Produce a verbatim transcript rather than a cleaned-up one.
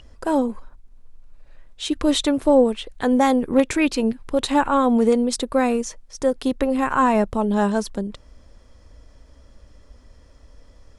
Go." She pushed him forward, and then, retreating, put her arm within Mister Gray's, still keeping her eye upon her husband.